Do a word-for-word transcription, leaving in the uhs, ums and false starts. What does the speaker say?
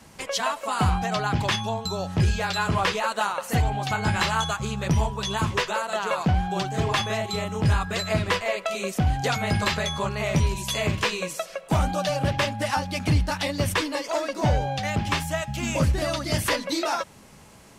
Chafa, pero la compongo y agarro aviada. Sé cómo está la agarrada y me pongo en la jugada. Yo volteo a ver y en una B M X ya me topé con X X. Cuando de repente alguien grita en la esquina y oigo X X, volteo y es el diva.